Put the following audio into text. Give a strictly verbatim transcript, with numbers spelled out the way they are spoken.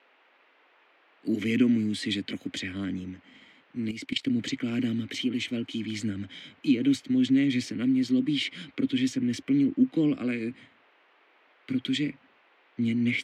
Uvědomuju si, že trochu přeháním. Nejspíš tomu přikládám příliš velký význam. Je dost možné, že se na mě zlobíš, protože jsem nesplnil úkol, ale protože mě nechceš